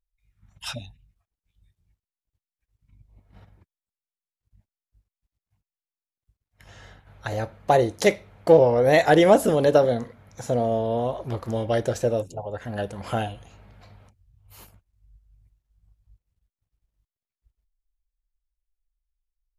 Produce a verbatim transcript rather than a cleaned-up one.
はい。あ、やっぱり結構ね、ありますもんね、多分。その、僕もバイトしてた時のこと考えても。はい。